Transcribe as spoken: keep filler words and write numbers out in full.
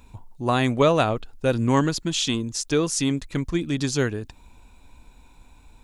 Lying well out, that enormous machine still seemed completely deserted.